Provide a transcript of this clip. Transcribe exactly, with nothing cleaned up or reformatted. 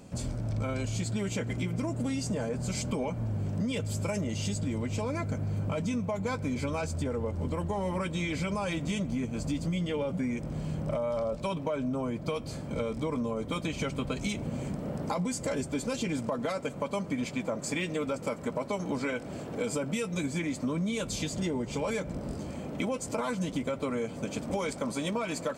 э, счастливого человека. И вдруг выясняется, что нет в стране счастливого человека. Один богатый, жена стерва. У другого вроде и жена, и деньги, с детьми не лады. Э, тот больной, тот э, дурной, тот еще что-то. И обыскались, то есть начали с богатых, потом перешли там к среднего достатка, потом уже за бедных взялись. Но нет счастливого человека. И вот стражники, которые, значит, поиском занимались, как